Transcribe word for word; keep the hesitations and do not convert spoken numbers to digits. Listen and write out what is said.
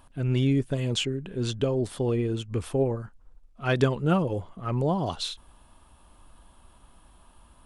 And the youth answered as dolefully as before, "I don't know. I'm lost."